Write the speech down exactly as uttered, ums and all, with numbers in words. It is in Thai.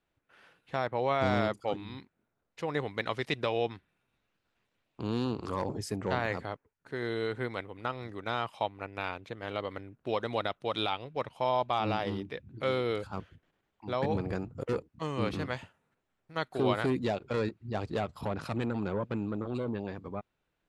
ใช่เพราะว่าอืมผมช่วงนี้ผมเป็นออฟฟิศซินโดรมอืมอ๋อออฟฟิศซินโดรใช่มครับครับคือคือเหมือนผมนั่งอยู่หน้าคอมนานๆใช่ไหมแล้วแบบมันปวดไปหมดอะปวดหลังปวดคอบ่าไหล่อืมอืมอืเออมครับผมแล้วเป็นเหมือนกันเออเอออืมอืมใช่ไหมน่ากลัวนะคือคืออยากเอออยากอยากขอคำแนะนำหน่อยว่ามันมันต้องเริ่มยังไงแบบว่า